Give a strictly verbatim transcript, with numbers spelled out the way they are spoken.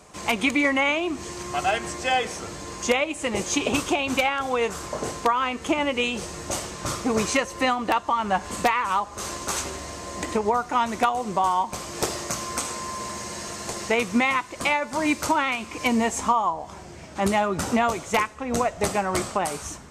And give you your name? My name's Jason. Jason, and she, he came down with Brian Kennedy, who we just filmed up on the bow, to work on the Golden Ball. They've mapped every plank in this hull and they know exactly what they're going to replace.